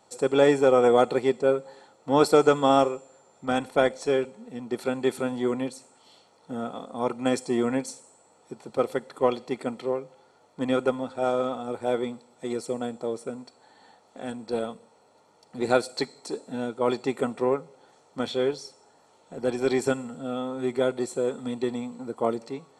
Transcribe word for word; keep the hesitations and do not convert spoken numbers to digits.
stabilizer or a water heater. Most of them are manufactured in different different units, uh, organized units with perfect quality control. Many of them have, are having I S O nine thousand, and uh, we have strict uh, quality control measures. Uh, that is the reason uh, we got this uh, maintaining the quality.